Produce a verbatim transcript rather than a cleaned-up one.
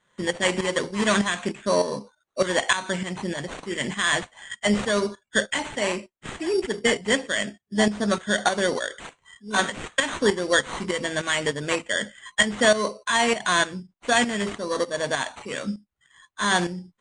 and this idea that we don't have control over the apprehension that a student has. And so her essay seems a bit different than some of her other works, um, especially the work she did in The Mind of the Maker. And so I, um, so I noticed a little bit of that too. Um,